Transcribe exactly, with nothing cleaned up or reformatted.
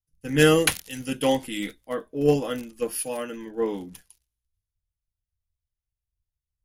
The mill and the donkey are all on the Farnham Road.